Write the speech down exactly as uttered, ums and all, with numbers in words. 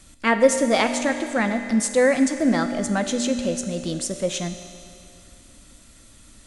Add this to the extract of rennet and stir it into the milk as much as your taste may deem sufficient.